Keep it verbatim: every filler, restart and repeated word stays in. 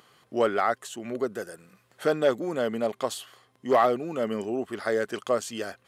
والعكس مجددا. فالناجون من القصف يعانون من ظروف الحياة القاسية